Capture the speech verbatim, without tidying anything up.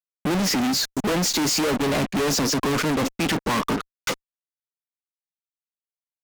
miniseries, Gwen Stacy again appears as a girlfriend of Peter Parker.